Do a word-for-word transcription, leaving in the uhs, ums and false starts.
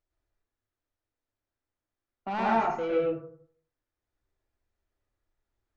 Ah, sei.